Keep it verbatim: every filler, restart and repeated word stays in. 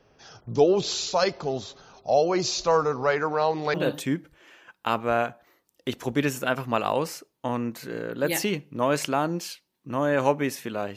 Those cycles always started right around der Typ, aber ich probiere das jetzt einfach mal aus und äh, let's yeah. see. Neues Land, neue Hobbys vielleicht.